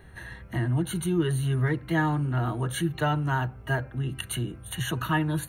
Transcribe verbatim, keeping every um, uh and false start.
And what you do is you write down uh, what you've done that, that week to, to show kindness